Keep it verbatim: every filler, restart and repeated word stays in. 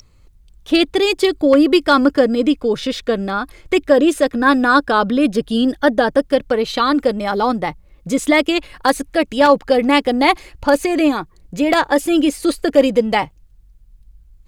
खेतरें च कोई बी कम्म करने दी कोशश करना ते करी सकना नाकाबले जकीन हद्दा तक्कर परेशान करने आह्‌ला होंदा ऐ जिसलै के अस घटिया उपकरणै कन्नै फसे दे आं जेह्ड़ा असें गी सुस्त करी दिंदा ऐ।